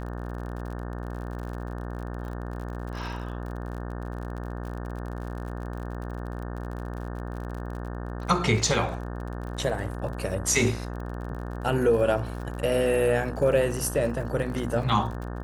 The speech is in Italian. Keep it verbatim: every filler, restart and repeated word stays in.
Ok, ce l'ho. Ce l'hai? Ok. Sì. Allora, è ancora esistente, ancora in vita? No.